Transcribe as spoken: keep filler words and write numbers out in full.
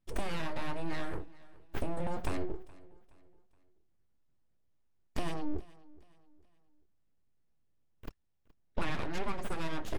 tenga la harina sin gluten, en la almendra que sale aquí,